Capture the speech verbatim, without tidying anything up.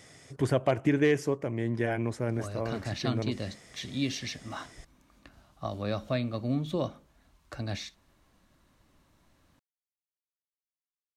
pues a partir de eso también ya nos han estado exigiendo. 我要看看上帝的旨意是什么啊，我要换一个工作，看看是